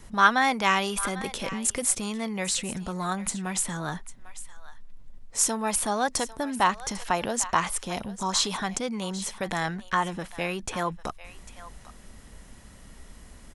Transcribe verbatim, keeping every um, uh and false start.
Mama and Daddy said the kittens could stay in the nursery and belong to Marcella. So Marcella took them back to Fido's basket while she hunted names for them out of a fairy tale book.